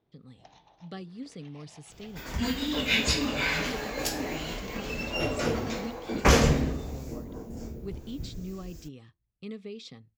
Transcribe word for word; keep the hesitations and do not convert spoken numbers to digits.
by using more sustainable with each new idea, innovation,